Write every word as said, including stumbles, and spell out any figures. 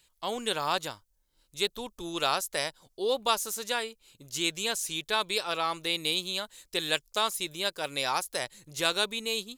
अऊं नराज आं जे तूं टूरै आस्तै ओह् बस्स सुझाई जेह्दियां सीटां बी अरामदेह् नेईं हियां ते लत्तां सिद्धियां करने आस्तै जगह बी नेईं ही।